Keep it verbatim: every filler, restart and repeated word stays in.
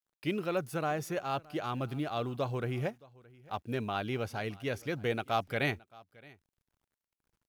کن غلط ذرائع سے آپ کی آمدنی آلودہ ہو رہی ہے؟ اپنے مالی وسائل کی اصلیت بے نقاب کریں۔